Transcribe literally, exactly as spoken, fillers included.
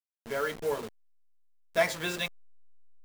very poorly. Thanks for visiting.